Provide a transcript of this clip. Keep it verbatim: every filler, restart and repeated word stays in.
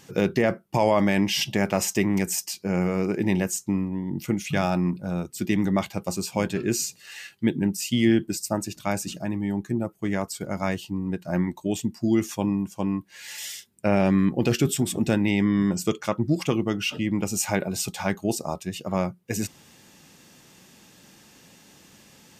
äh, der Powermensch, der das Ding jetzt äh, in den letzten fünf Jahren äh, zu dem gemacht hat, was es heute ist, mit einem Ziel, bis zwanzig dreißig eine Million Kinder pro Jahr zu erreichen, mit einem großen Pool von von Ähm, Unterstützungsunternehmen. Es wird gerade ein Buch darüber geschrieben. Das ist halt alles total großartig, aber es ist